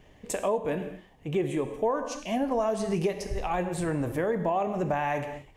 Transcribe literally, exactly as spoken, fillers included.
To open, it gives you a porch and it allows you to get to the items that are in the very bottom of the bag